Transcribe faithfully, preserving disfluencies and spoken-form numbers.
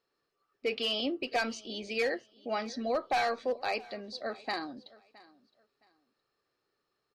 The game becomes easier once more powerful items are found.